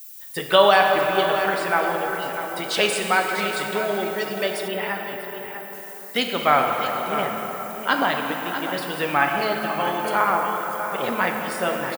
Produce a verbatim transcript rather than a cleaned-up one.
to go after being the person I want to be, to chasing my dreams, to doing what really makes me happy. Think about it. Damn, I might have been thinking this was in my head the whole time, but it might be something